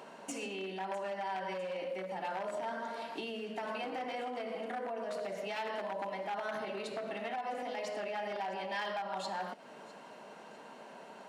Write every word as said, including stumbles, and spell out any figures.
y la bóveda de, de Zaragoza, y también tener un, un recuerdo especial, como comentaba Ángel Luis, por primera vez en la historia de la Bienal vamos a hacer